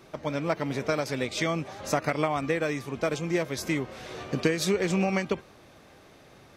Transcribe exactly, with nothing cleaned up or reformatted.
A poner la camiseta de la selección, sacar la bandera, disfrutar, es un día festivo. Entonces es un momento